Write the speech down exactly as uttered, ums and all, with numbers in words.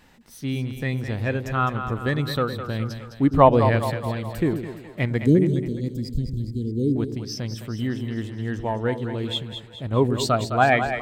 seeing things ahead of time and preventing certain things, we probably have some blame too. And the good like to let these companies get away with these things for years and years and years while regulation and oversight lags.